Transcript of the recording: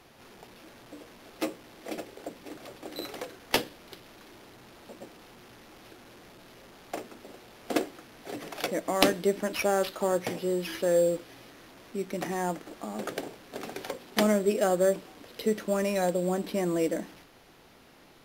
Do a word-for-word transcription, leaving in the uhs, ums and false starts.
There are different size cartridges, so you can have uh, one or the other, two twenty or the one ten liter.